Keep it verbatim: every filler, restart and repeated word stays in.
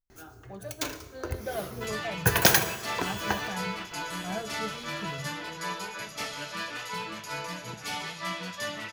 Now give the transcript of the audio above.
我就是吃的，譬如说在你茶十三，然后吃一瓶。